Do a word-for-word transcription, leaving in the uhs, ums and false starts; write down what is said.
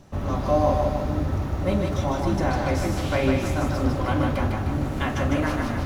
แล้วก็ไม่มีคอร์สที่จะไปไปสนับสนุนตรงนั้นเหมือนกันอาจจะไม่ได้